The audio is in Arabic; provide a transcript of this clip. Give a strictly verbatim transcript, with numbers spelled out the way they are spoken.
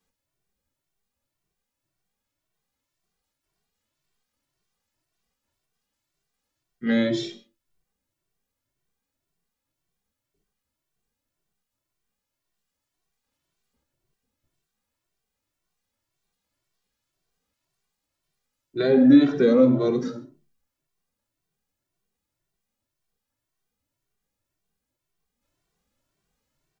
ماشي. لا، اديني اختيارات برضه.